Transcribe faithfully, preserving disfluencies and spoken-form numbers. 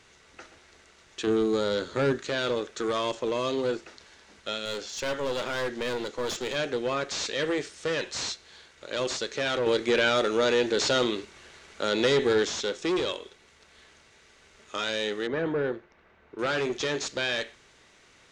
to uh, herd cattle to Rolfe, along with uh, several of the hired men. And of course we had to watch every fence, else the cattle would get out and run into some uh, neighbor's uh, field. I remember riding gents back